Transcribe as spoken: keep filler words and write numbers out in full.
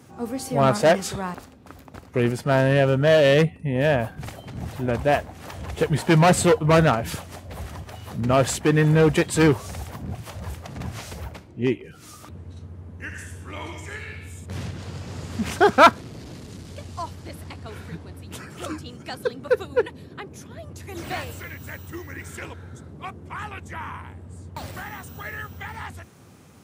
Overseer Martin is right. Bravest man I ever met, eh? Yeah. Like that. Check me spin my sword with my knife. Knife spinning no jitsu. Yeah. Explosions! Get off this echo frequency, you protein guzzling buffoon! I'm trying to convey. That sentence had too many syllables. Apologize! Badass waiter, badass.